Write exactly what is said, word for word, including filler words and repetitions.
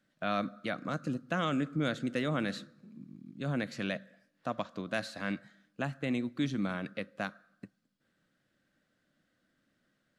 Ja mä ajattelin, että tämä on nyt myös, mitä Johannes, Johannekselle tapahtuu tässä. Hän lähtee niin kuin kysymään, että